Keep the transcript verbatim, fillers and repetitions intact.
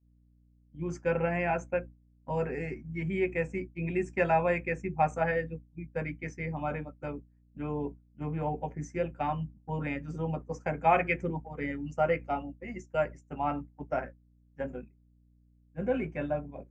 Use कर रहे हैं आज तक। और ए, यही एक ऐसी इंग्लिश के अलावा एक ऐसी भाषा है जो पूरी तरीके से हमारे मतलब जो जो भी ऑ ऑफ़िशियल काम हो रहे हैं, जो जो मतलब सरकार के थ्रू हो रहे हैं, उन सारे कामों पे इसका इस्तेमाल होता है जनरली। जनरली क्या लगभग